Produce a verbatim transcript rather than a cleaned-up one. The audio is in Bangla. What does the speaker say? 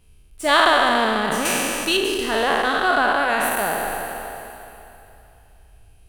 চার পিচ ঢালা আঁকা বাঁকা রাস্তা।